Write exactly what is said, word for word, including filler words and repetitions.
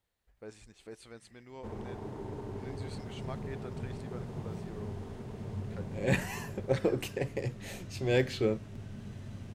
Weiß ich nicht, weißt du, wenn es mir nur um den, um den süßen Geschmack geht, dann trinke ich lieber eine Cola Zero. Kein äh, okay, ich merke schon.